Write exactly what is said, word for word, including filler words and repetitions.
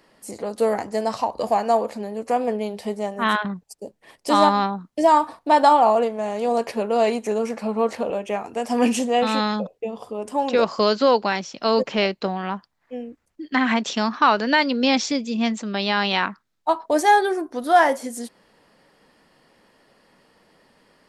几个做软件的好的话，那我可能就专门给你推荐那几个啊公司。就像啊就像麦当劳里面用的可乐一直都是可口可乐这样，但他们之间是嗯，有有合同的。就合作关系。OK，懂了，嗯。那还挺好的。那你面试今天怎么样呀？哦，我现在就是不做 I T 咨询。